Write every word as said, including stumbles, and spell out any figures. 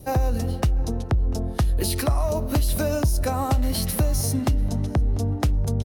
ehrlich, ich glaub, ich will's gar nicht wissen.